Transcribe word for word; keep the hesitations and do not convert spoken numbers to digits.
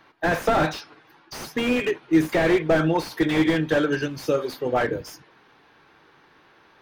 As such, speed is carried by most Canadian television service providers.